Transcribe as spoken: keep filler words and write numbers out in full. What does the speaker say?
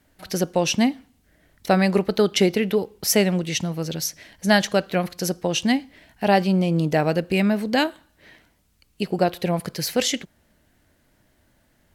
Когато започне, това ми е групата от четири до седем годишна възраст. Значи, когато тренировката започне, Ради не ни дава да пиеме вода и когато тренировката свърши,